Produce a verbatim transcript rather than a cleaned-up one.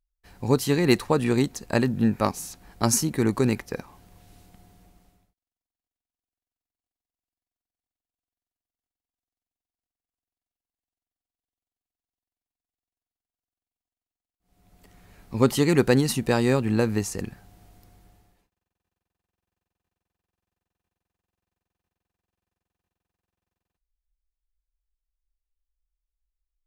Retirez les trois durites à l'aide d'une pince, ainsi que le connecteur. Retirez le panier supérieur du lave-vaisselle.